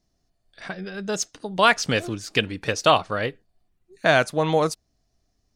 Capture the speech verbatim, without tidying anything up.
That's Blacksmith was going to be pissed off, right? Yeah, it's one more. It's